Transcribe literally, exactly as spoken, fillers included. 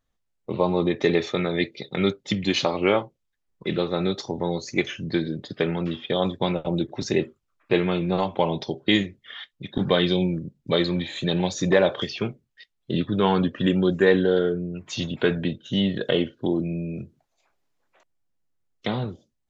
vendre des téléphones avec un autre type de chargeur. Et dans un autre, on vend aussi quelque chose de, de totalement différent. Du coup, en termes de coût, c'est tellement énorme pour l'entreprise. Du coup, bah, ils ont, bah, ils ont dû finalement céder à la pression. Et du coup, dans, depuis les modèles, euh, si je dis pas de bêtises, iPhone quinze